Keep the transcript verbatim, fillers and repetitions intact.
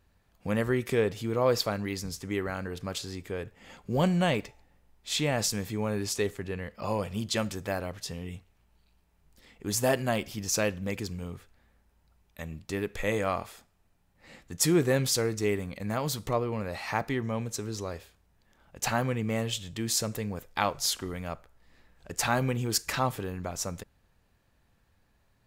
Whenever he could, he would always find reasons to be around her as much as he could. One night, she asked him if he wanted to stay for dinner. Oh, and he jumped at that opportunity. It was that night he decided to make his move. And did it pay off? The two of them started dating, and that was probably one of the happier moments of his life. A time when he managed to do something without screwing up. A time when he was confident about something.